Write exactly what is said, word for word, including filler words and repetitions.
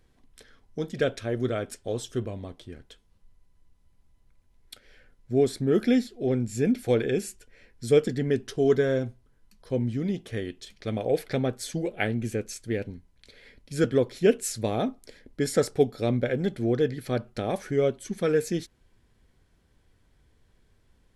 und die Datei wurde als ausführbar markiert. Wo es möglich und sinnvoll ist, sollte die Methode Communicate, Klammer auf, Klammer zu, eingesetzt werden. Diese blockiert zwar, bis das Programm beendet wurde, liefert dafür zuverlässig